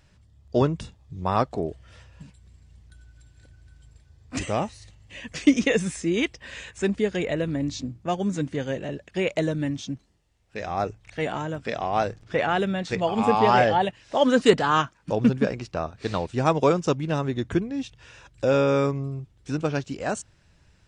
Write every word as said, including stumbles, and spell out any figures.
und Marco. Du darfst? Wie ihr seht, sind wir reelle Menschen. Warum sind wir reelle, reelle Menschen? Real. Reale. Real. Reale Menschen. Real. Warum sind wir reale? Warum sind wir da? Warum sind wir eigentlich da? Genau. Wir haben Roy und Sabine haben wir gekündigt. Ähm, wir sind wahrscheinlich die ersten